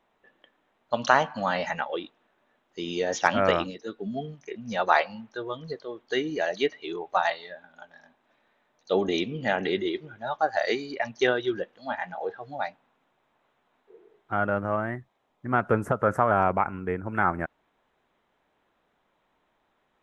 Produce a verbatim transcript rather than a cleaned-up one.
công tác ngoài Hà Nội. Thì uh, sẵn tiện Ờ, thì tôi cũng muốn kiểu nhờ bạn tư vấn cho tôi tí, gọi là giới thiệu vài uh, tụ điểm hay là địa điểm nào đó có thể ăn chơi du lịch ở ngoài Hà Nội không các bạn? à, được thôi. Nhưng mà tuần sau tuần sau là bạn đến hôm nào nhỉ?